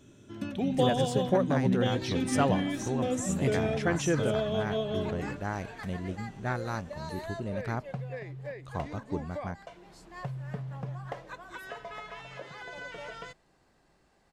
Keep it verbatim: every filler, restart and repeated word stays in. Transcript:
ที่เราจะ support มาในการชวน sell off ร่วมในการ trencher สามารถดูรายละเอียดได้ในลิงก์ด้านล่างของ YouTube เลยนะครับขอบพระคุณมากๆ